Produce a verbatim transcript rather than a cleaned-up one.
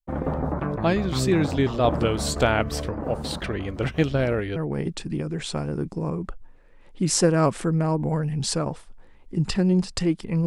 I seriously love those stabs from off-screen. They're hilarious. Our way to the other side of the globe. He set out for Malborn himself, intending to take England